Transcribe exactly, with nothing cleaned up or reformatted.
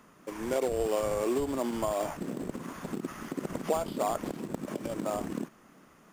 metal uh, aluminum uh, flat stocks, and then uh,